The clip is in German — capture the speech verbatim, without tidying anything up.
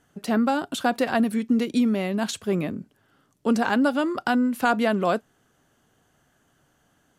Im September schreibt er eine wütende E-Mail nach Springen. Unter anderem an Fabian Leuth.